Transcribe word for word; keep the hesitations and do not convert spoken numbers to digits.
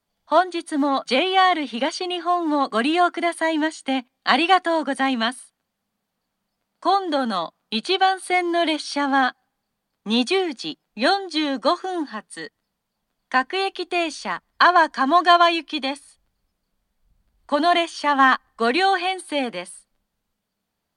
本日も ジェイアール 東日本をご利用くださいましてありがとうございます。今度のいちばん線の列車はにじゅうじよんじゅうごふん発、各駅停車安房鴨川行きです。この列車はご両編成です。